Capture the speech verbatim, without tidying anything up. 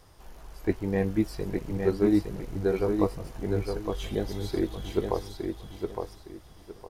С такими амбициями, такими амбициями и даже опасно стремиться к членству в Совете Безопасности.